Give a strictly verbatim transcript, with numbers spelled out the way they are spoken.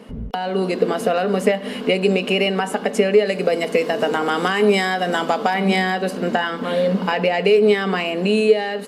lalu gitu, masa lalu maksudnya dia lagi mikirin masa kecil dia, lagi banyak cerita tentang mamanya, tentang papanya, terus tentang main adik-adiknya, main dia.